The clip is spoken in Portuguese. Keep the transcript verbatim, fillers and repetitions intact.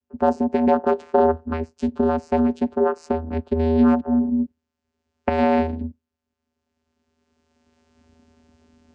Posso entender o que for, mas titulação é titulação, é que nem aluno. É...